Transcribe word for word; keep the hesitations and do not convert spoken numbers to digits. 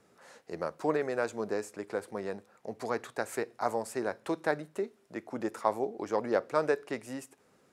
Eh bien, pour les ménages modestes, les classes moyennes, on pourrait tout à fait avancer la totalité des coûts des travaux. Aujourd'hui, il y a plein d'aides qui existent.